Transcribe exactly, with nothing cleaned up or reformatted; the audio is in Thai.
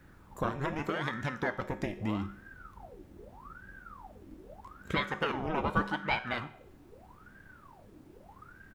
ก่อนหน้านี้ก็เห็นทำตัวปกติดีใครจะไปรู้หรอว่าเขาคิดแบบนั้น